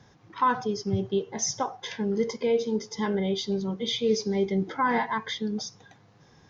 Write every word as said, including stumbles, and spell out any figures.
Parties may be estopped from litigating determinations on issues made in prior actions.